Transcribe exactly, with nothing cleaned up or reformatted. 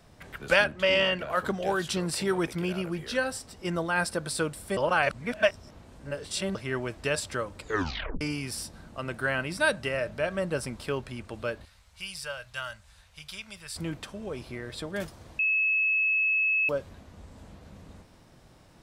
Batman Arkham Origins here with Meaty. We just, in the last episode, finished Shin here with Deathstroke. He's on the ground. He's not dead. Batman doesn't kill people, but he's uh, done. He gave me this new toy here, so we're going to... What...